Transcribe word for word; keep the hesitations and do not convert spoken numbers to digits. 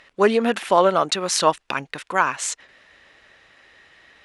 William had fallen onto a soft bank of grass.